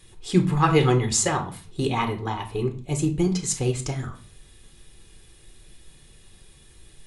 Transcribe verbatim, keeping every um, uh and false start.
You brought it on yourself, he added, laughing, as he bent his face down.